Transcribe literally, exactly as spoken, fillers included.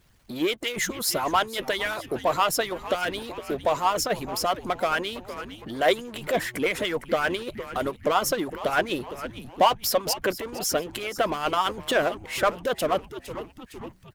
एतेषु सामान्यतया उपहासयुक्तानि, उपहासहिंसात्मकानि, लैङ्गिकश्लेषयुक्तानि, अनुप्रासयुक्तानि, पाप् संस्कृतिं सङ्केतमानान् च शब्दचमत्